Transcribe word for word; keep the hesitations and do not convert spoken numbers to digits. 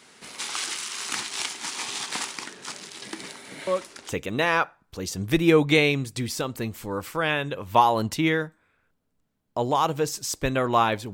Take a nap, play some video games, do something for a friend, volunteer. A lot of us spend our lives